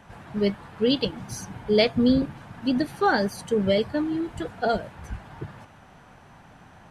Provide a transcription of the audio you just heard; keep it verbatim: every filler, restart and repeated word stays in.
With greetings, let me be the first to welcome you to Earth.